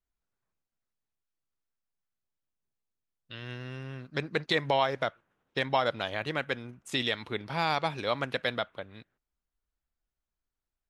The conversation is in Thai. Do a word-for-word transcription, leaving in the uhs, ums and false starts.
อืมเป็นเป็นเกมบอยแบบเกมบอยแบบไหนฮะที่มันเป็นสี่เหลี่ยมผืนผ้าป่ะหรือว่ามันจะเป็นแบบเหมือน